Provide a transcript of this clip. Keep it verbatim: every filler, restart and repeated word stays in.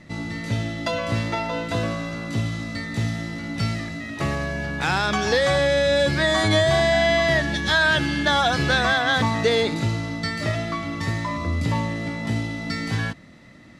I'm living in another day.